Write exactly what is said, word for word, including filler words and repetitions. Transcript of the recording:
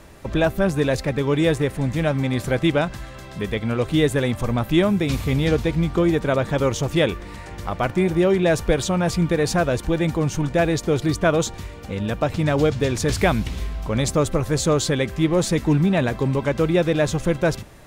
Plazas de las categorías de función administrativa, de tecnologías de la información, de ingeniero técnico y de trabajador social. A partir de hoy, las personas interesadas pueden consultar estos listados en la página web del SESCAM. Con estos procesos selectivos se culmina la convocatoria de las ofertas